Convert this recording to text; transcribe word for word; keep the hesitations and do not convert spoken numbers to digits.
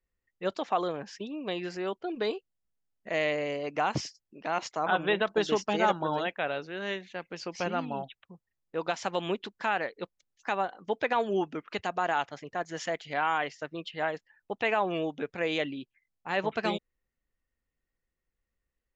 Eu tô falando assim, mas eu também é, gas- gastava Às vezes a muito com pessoa perde a besteira mão, né, também. cara? Às vezes a pessoa perde a Sim, mão. tipo, eu gastava muito, cara, eu ficava, vou pegar um Uber, porque tá barato, assim, tá dezessete reais, tá vinte reais, vou pegar um Uber pra ir ali. Aí eu vou No pegar um, fim,